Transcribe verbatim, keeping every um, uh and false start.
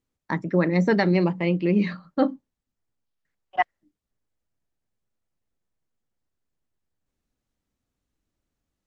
Así que bueno, eso también va a estar incluido.